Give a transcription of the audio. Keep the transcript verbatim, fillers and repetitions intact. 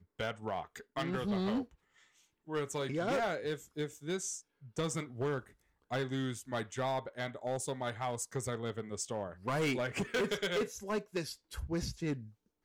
bedrock under mm-hmm. the hope. Where it's like, yep. yeah, if if this doesn't work, I lose my job and also my house because I live in the store. Right. Like it's, it's like this twisted